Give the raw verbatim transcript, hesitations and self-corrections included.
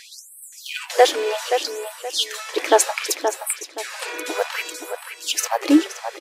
Даже мне, даже мне, прекрасно, прекрасно, прекрасно. Вот, вот, сейчас смотри, смотри.